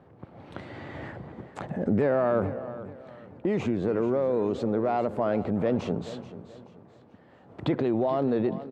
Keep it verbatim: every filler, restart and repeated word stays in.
There are issues that arose in the ratifying conventions, particularly one that it